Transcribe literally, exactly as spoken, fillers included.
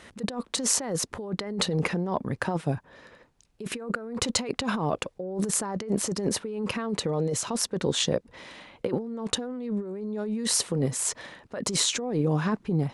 The doctor says poor Denton cannot recover. If you're going to take to heart all the sad incidents we encounter on this hospital ship, it will not only ruin your usefulness, but destroy your happiness.